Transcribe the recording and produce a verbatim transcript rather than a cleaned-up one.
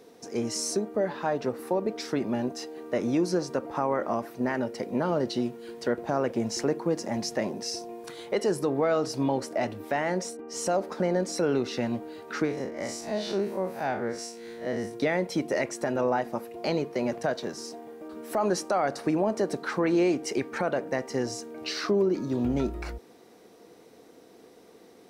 A super hydrophobic treatment that uses the power of nanotechnology to repel against liquids and stains. It is the world's most advanced self-cleaning solution, guaranteed to extend the life of anything it touches. From the start, we wanted to create a product that is truly unique.